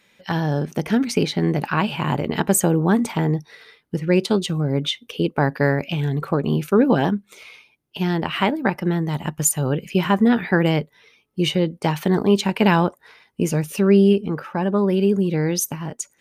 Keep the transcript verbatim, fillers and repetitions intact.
Of the conversation that I had in episode one ten with Rachel George, Kate Barker, and Courtney Ferrua. And I highly recommend that episode. If you have not heard it, you should definitely check it out. These are three incredible lady leaders that